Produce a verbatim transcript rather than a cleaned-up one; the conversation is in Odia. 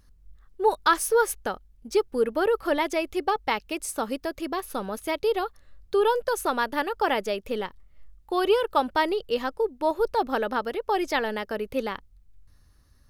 ମୁଁ ଆଶ୍ୱସ୍ତ ଯେ ପୂର୍ବରୁ ଖୋଲାଯାଇଥିବା ପ୍ୟାକେଜ୍ ସହିତ ଥିବା ସମସ୍ୟାଟିର ତୁରନ୍ତ ସମାଧାନ କରାଯାଇଥିଲା। କୋରିଅର୍ କମ୍ପାନୀ ଏହାକୁ ବହୁତ ଭଲ ଭାବରେ ପରିଚାଳନା କରିଥିଲା।